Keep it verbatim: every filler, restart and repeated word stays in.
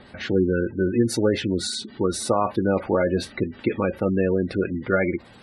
Actually, the, the insulation was, was soft enough where I just could get my thumbnail into it and drag it